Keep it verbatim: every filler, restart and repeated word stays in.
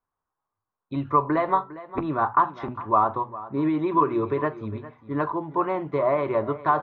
Il problema veniva accentuato nei velivoli operativi della componente aerea dotata